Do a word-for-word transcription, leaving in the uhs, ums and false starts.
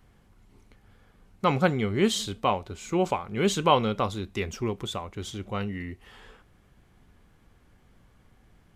那我们看《纽约时报》的说法，《纽约时报》呢倒是点出了不少，就是关于